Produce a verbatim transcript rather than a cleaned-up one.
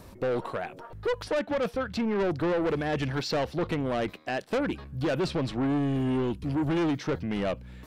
Bullcrap. Looks like what a thirteen-year-old girl would imagine herself looking like at thirty. Yeah, this one's real, really tripping me up.